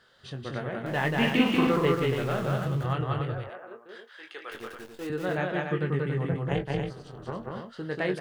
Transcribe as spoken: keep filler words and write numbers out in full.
Mention பண்றாங்க. இந்த additive புரோட்டோடைப்பிங்ல தான் நம்ம நாலு வகையா பிரிக்கப்படுது. ஸோ இதுதான் ரேபிட் புரோட்டோடைப்பிங்கோட டைப்ஸ் சொல்றோம். ஸோ இந்த டைப்ஸ்